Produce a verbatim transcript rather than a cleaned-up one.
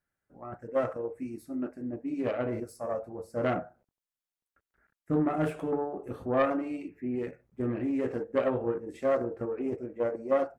وأتذاكر فيه سنة النبي عليه الصلاة والسلام. ثم أشكر إخواني في جمعية الدعوة والإرشاد وتوعية الجاليات